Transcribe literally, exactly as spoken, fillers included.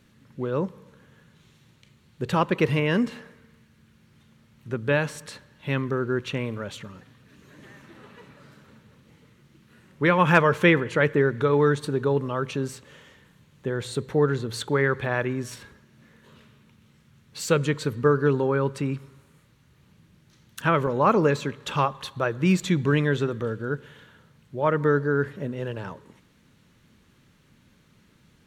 Will, the topic at hand, the best hamburger chain restaurant. We all have our favorites, right? There are goers to the Golden Arches. There are supporters of square patties, subjects of burger loyalty. However, a lot of lists are topped by these two bringers of the burger, Whataburger and In-N-Out.